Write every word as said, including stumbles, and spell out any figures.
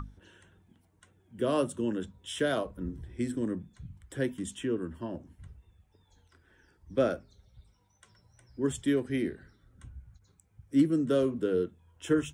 God's going to shout and he's going to take his children home. But we're still here. Even though the church